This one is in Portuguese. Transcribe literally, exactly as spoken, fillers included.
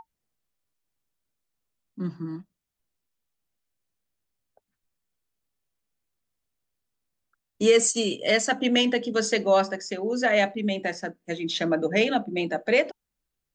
Uhum. E esse, essa pimenta que você gosta, que você usa, é a pimenta essa que a gente chama do reino, a pimenta preta?